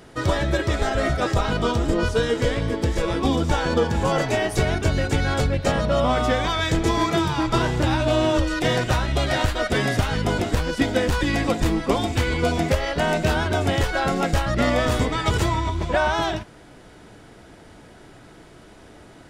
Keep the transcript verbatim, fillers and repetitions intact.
Puede terminar escapando, no sé bien que te queda gustando, porque siempre terminas pecando. Noche de aventura, más tragos, que tanto le andas pensando. Viajes sin testigos, tú conmigo, que la gana me está matando. Y es una locura.